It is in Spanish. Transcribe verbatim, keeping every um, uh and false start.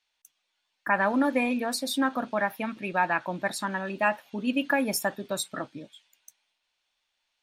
Cada uno de ellos es una corporación privada con personalidad jurídica y estatutos propios.